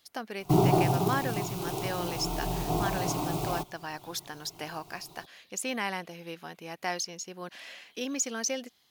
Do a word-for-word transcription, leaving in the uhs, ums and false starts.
Sitä on pyritty tekemään mahdollisimman teollista, mahdollisimman tuottavaa ja kustannustehokasta. Ja siinä eläinten hyvinvointi jää täysin sivuun. Ihmisillä on silti